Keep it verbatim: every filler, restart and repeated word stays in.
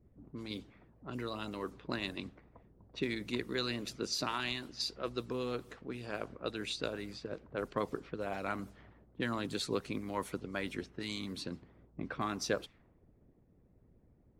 me underline the word planning, to get really into the science of the book. We have other studies that, that are appropriate for that. I'm generally just looking more for the major themes and, and concepts.